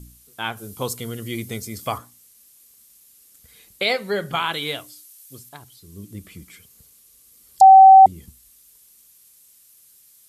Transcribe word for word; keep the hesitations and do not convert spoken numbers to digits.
After the post-game interview, he thinks he's fine. Everybody else was absolutely putrid.